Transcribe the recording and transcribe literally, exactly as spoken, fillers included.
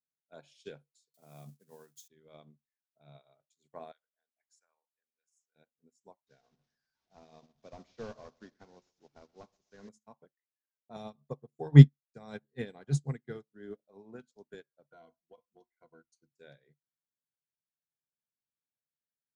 uh, shift um, in order to um, uh, to survive and excel in this uh, in this lockdown. Um, but I'm sure our three panelists will have lots to say on this topic. Uh, but before we dive in, I just want to go through a little bit about what we'll cover today.